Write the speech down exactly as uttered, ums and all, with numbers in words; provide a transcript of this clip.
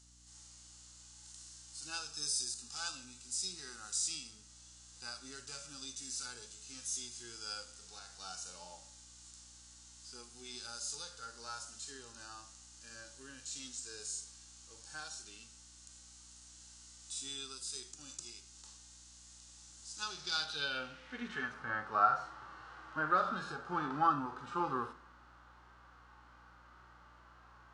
So now that this is compiling, you can see here in our scene that we are definitely two-sided. You can't see through the, the black glass at all. So if we uh, select our glass material now, and we're going to change this opacity to, let's say, zero point eight. So now we've got uh, pretty transparent glass. My roughness at zero point one will control the